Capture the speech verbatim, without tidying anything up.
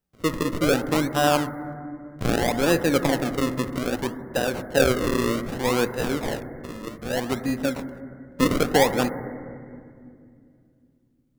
fifty-two and ten pounds. They look off and good territory for it. Very good defense. Support them.